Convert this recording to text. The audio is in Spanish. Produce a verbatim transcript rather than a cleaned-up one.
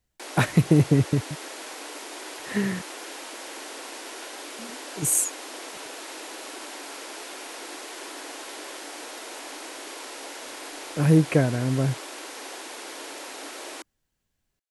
S- Ay, caramba.